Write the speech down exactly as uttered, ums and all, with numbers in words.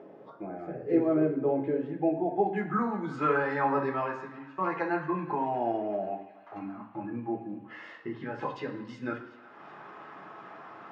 Voilà. Et moi-même, donc Gilles Boncourt pour du blues. Et on va démarrer cette émission avec un album qu'on qu'on aime beaucoup et qui va sortir le dix-neuf